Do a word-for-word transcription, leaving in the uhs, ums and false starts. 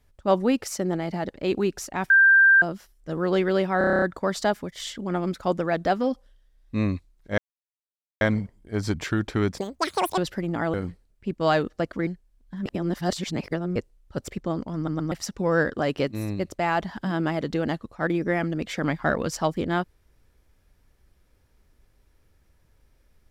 twelve weeks, and then I'd had eight weeks after of the really, really hardcore stuff, which one of them's called the Red Devil. Mm. And, and is it true to its name? It was pretty gnarly. Uh, people I like read um, on the festers and I hear them. It puts people on, on, on life support. Like it's mm. it's bad. Um, I had to do an echocardiogram to make sure my heart was healthy enough.